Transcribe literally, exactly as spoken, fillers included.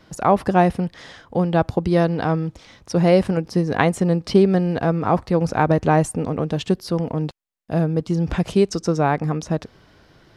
das aufgreifen und da probieren ähm, zu helfen und zu diesen einzelnen Themen ähm, Aufklärungsarbeit leisten und Unterstützung. Und äh, mit diesem Paket sozusagen haben es halt